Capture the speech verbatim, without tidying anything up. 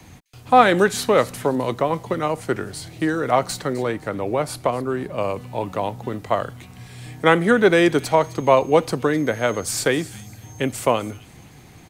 Hi, I'm Rich Swift from Algonquin Outfitters here at Oxtongue Lake on the west boundary of Algonquin Park. And I'm here today to talk about what to bring to have a safe and fun